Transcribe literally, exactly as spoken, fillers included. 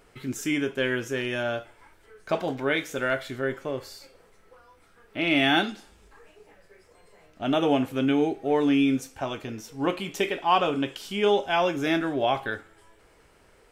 You can see that there's a uh, couple breaks that are actually very close. And another one for the New Orleans Pelicans. Rookie ticket auto, Nickeil Alexander-Walker.